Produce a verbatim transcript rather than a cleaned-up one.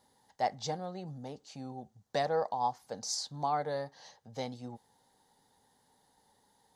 that generally make you better off and smarter than you